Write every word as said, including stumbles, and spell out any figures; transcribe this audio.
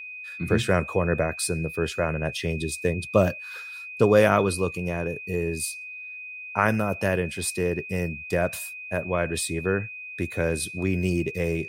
mm-hmm. first round cornerbacks in the first round, and that changes things. But the way I was looking at it is I'm not that interested in depth at wide receiver because we need a